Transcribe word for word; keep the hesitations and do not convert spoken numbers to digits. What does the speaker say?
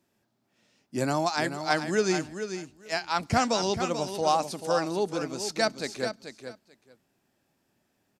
You know, I, you know, I, I really, I really, I'm kind of a I'm little bit of a, a philosopher and a little bit of a skeptic.